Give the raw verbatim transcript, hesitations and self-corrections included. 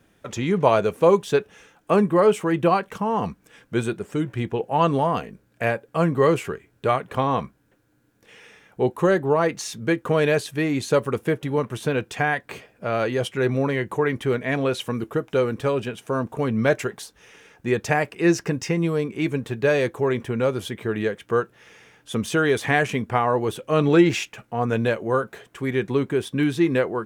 To you by the folks at ungrocery dot com. Visit the Food People online at ungrocery dot com. Well, Craig writes, Bitcoin S V suffered a fifty-one percent attack uh, yesterday morning, according to an analyst from the crypto intelligence firm Coinmetrics. The attack is continuing even today, according to another security expert. Some serious hashing power was unleashed on the network, tweeted Lucas Nuzzi, network